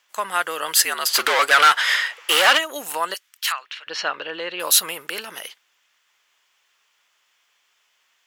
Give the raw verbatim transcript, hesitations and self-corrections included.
kom här då de senaste dagarna. Är det ovanligt kallt för december eller är det jag som inbillar mig?